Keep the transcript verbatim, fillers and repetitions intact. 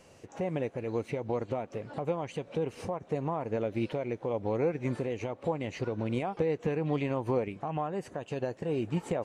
temele care vor fi abordate. Avem așteptări foarte mari de la viitoarele colaborări dintre Japonia și România pe tărâmul inovării. Am ales ca cea de-a treia ediție a